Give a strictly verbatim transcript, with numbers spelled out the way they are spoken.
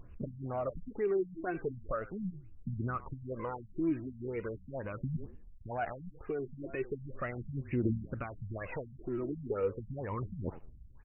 I'm not a particularly sensitive person. Do not consider my shoes with labor side of me. While I always close my face of the frames and shooting at the back of my head through the windows of my own house.